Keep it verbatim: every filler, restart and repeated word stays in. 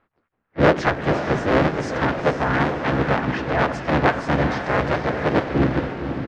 Wirtschaftlich gesehen ist Taiwan eine der am stärksten wachsenden Städte der Philippinen.